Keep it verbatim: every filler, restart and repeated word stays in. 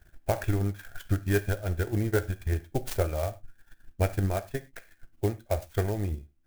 Haglund studierte an der Universität Uppsala Mathematik und Astronomie.